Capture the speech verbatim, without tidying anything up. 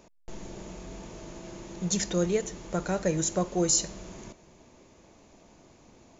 иди в туалет покакай и успокойся